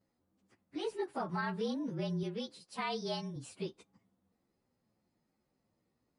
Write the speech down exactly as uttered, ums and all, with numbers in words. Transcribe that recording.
Please look for Marvin when you reach Chai Yen Street.